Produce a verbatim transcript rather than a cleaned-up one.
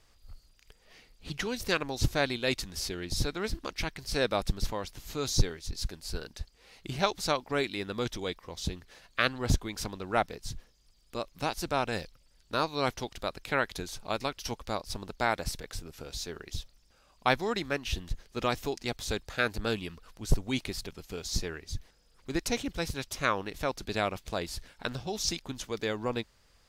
He joins the animals fairly late in the series, so there isn't much I can say about him as far as the first series is concerned. He helps out greatly in the motorway crossing and rescuing some of the rabbits, but that's about it. Now that I've talked about the characters, I'd like to talk about some of the bad aspects of the first series. I've already mentioned that I thought the episode Pandemonium was the weakest of the first series. With it taking place in a town, it felt a bit out of place, and the whole sequence where they are running